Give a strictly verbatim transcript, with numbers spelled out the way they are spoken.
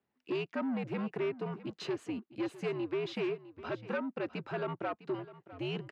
एकं निधिं क्रेतुम् इच्छसि यस्य निवेशे भद्रं प्रतिफलं प्राप्तुं दीर्घ